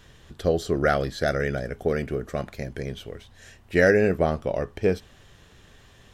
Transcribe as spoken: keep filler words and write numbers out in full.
Tulsa rally Saturday night, according to a Trump campaign source. Jared and Ivanka are pissed